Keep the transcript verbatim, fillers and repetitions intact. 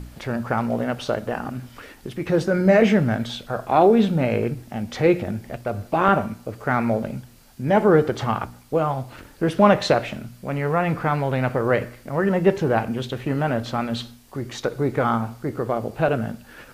turn crown molding upside down, is because the measurements are always made and taken at the bottom of crown molding, never at the top. Well, there's one exception, when you're running crown molding up a rake, and we're going to get to that in just a few minutes on this Greek, Greek, uh, Greek Revival pediment.